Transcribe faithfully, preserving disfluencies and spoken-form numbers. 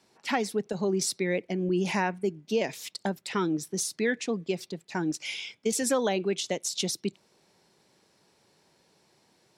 baptized with the Holy Spirit, and we have the gift of tongues, the spiritual gift of tongues. This is a language that's just between